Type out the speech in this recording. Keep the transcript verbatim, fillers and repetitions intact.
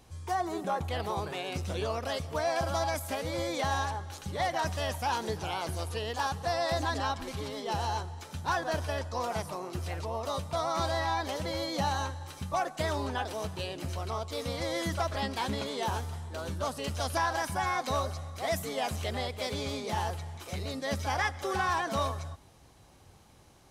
Qué lindo aquel momento, yo recuerdo de ese día. Llegaste a mis brazos y la pena me afligía. Al verte el corazón se alborotó de alegría, porque un largo tiempo no te he visto, prenda mía. Los dositos abrazados, decías que me querías. Qué lindo estar a tu lado.